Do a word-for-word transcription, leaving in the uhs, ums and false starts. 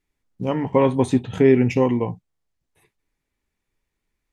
يا عم خلاص، بسيط، خير ان شاء الله.